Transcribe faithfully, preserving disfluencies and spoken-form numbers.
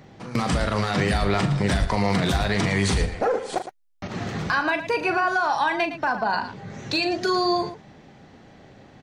Una perra, una diabla, mira cómo me ladra y me dice আমার থেকে ভালো অনেক পাবা কিন্তু